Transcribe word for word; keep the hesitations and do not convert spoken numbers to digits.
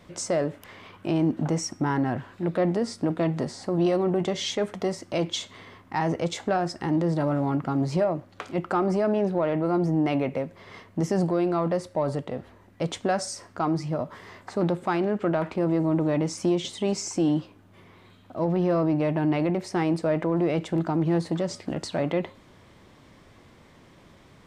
itself in this manner. Look at this, look at this. So we are going to just shift this H as H plus, and this double bond comes here. It comes here means what? It becomes negative. This is going out as positive. H plus comes here. So the final product here we are going to get is C H three C. Over here we get a negative sign. So I told you H will come here. So just let's write it.